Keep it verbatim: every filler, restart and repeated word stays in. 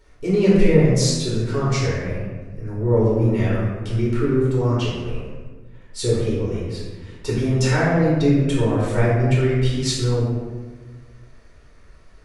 Any appearance to the contrary, in the world we know, can be proved logically, so he believes, to be entirely due to our fragmentary piecemeal